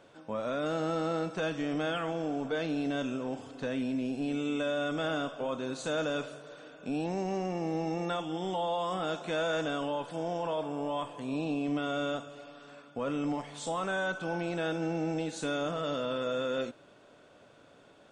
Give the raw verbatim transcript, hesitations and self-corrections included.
وأن تجمعوا بين الأختين إلا ما قد سلف إن الله كان غفورا رحيما. والمحصنات من النساء